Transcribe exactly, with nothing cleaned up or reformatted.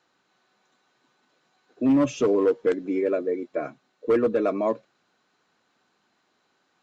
Uno solo, per dire la verità, quello della morte